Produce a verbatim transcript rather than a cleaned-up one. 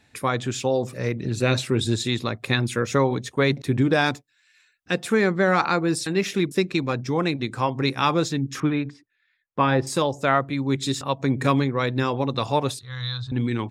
try to solve a disastrous disease like cancer. So it's great to do that. At Triumvera, I was initially thinking about joining the company. I was intrigued by cell therapy, which is up and coming right now, one of the hottest areas in immunotherapy.